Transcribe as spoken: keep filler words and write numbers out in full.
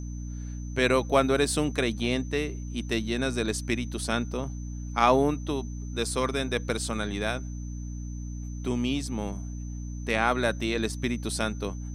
Pero cuando eres un creyente y te llenas del Espíritu Santo, aún tu desorden de personalidad, tú mismo te habla a ti el Espíritu Santo